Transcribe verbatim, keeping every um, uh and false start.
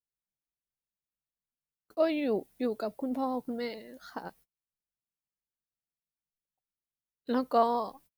ก็อยู่ อยู่กับคุณพ่อคุณแม่ค่ะ แล้วก็